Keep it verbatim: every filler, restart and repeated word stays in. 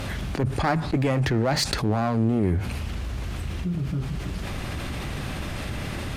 The pipe began to rust while new.